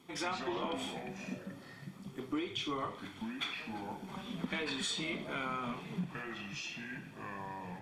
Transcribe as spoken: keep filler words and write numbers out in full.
Example of a bridge work. As you see, uh,